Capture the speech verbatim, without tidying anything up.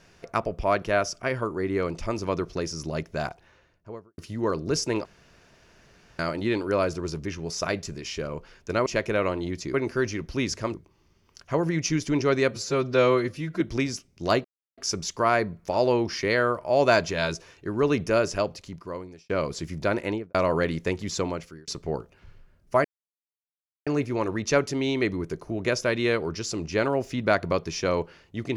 Apple Podcasts, iHeartRadio, and tons of other places like that. However, if you are listening now and you didn't realize there was a visual side to this show, then I would check it out on YouTube. I would encourage you to please come. However you choose to enjoy the episode, though, if you could please like, subscribe, follow, share, all that jazz. It really does help to keep growing the show. So if you've done any of that already, thank you so much for your support. Finally, if you want to reach out to me, maybe with a cool guest idea or just some general feedback about the show, you can